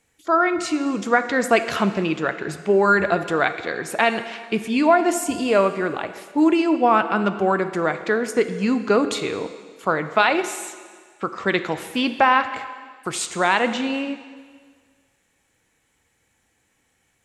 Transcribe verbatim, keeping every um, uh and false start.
Referring to directors like company directors, board of directors. And if you are the C E O of your life, who do you want on the board of directors that you go to for advice, for critical feedback, for strategy?